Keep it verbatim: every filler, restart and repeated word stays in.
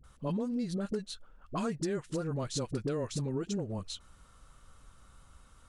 Among these methods, I dare flatter myself that there are some original ones.